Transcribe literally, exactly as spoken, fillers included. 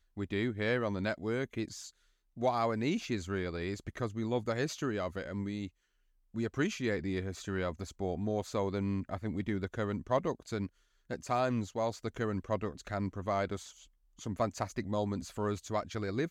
we do here on the network. It's what our niche is, really. It's because we love the history of it, and we we appreciate the history of the sport more so than I think we do the current product. And at times, whilst the current product can provide us some fantastic moments for us to actually live